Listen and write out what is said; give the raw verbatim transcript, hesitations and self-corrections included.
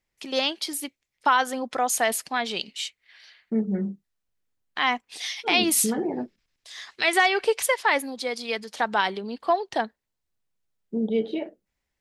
clientes e fazem o processo com a gente. Uhum. É, é Hum, isso. maneiro. Mas aí o que que você faz no dia a dia do trabalho? Me conta. No dia a dia.